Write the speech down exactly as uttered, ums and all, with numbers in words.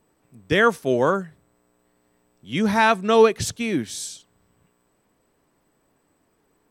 Therefore, you have no excuse.